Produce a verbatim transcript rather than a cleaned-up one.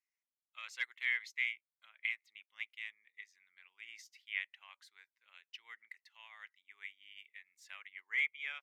Uh, Secretary of State uh, Antony Blinken is in the Middle East. He had talks with uh, Jordan, Qatar, the U A E, and Saudi Arabia.